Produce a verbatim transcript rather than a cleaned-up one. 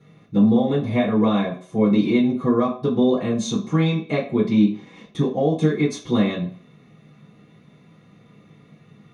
The moment had arrived for the incorruptible and supreme equity to alter its plan.